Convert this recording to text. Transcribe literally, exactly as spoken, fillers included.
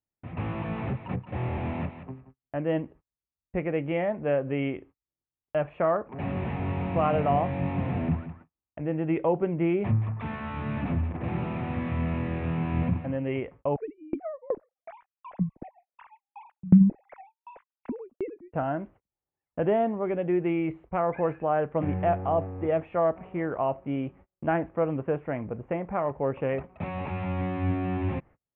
And then pick it again, the, the F sharp, slide it off, and then do the open D, and then the open times. And then we're going to do the power chord slide from the F, off the F sharp here off the ninth fret on the fifth string, but the same power chord shape.